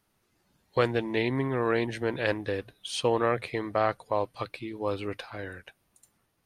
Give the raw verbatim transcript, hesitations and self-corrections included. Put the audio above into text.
When the naming arrangement ended, Sonar came back while Pucky was retired.